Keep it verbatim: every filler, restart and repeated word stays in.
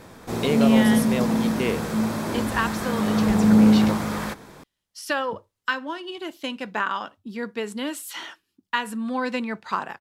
映画のおすすめを聞いて It's absolutely transformational. So I want you to think about your business as more than your product.